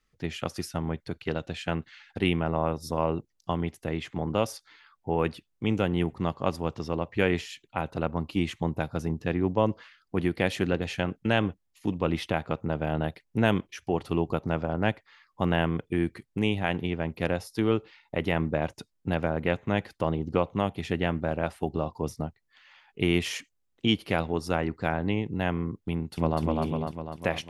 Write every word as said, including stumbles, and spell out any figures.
és azt hiszem, hogy tökéletesen rímel azzal, amit te is mondasz, hogy mindannyiuknak az volt az alapja, és általában ki is mondták az interjúban, hogy ők elsődlegesen nem futballistákat nevelnek, nem sportolókat nevelnek, hanem ők néhány éven keresztül egy embert nevelgetnek, tanítgatnak, és egy emberrel foglalkoznak. És így kell hozzájuk állni, nem mint valami, valami, valami, valami test,